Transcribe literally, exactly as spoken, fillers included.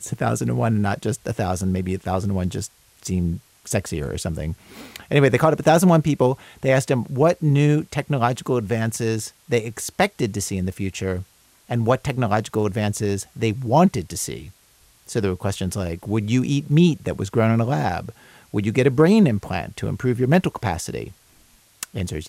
one thousand one and not just one thousand. Maybe one thousand one just seemed sexier or something. Anyway, they called up one thousand one people. They asked them what new technological advances they expected to see in the future and what technological advances they wanted to see. So there were questions like, would you eat meat that was grown in a lab? Would you get a brain implant to improve your mental capacity? Answers,